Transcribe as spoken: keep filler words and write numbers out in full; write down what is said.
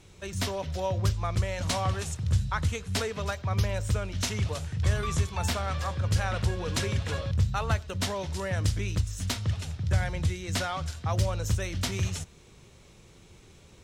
Softball with my man Horace. I kick flavor like my man Sonny Chiba. Aries is my sign, I'm compatible with Libra. I like the program beats. Diamond D is out, I wanna say peace.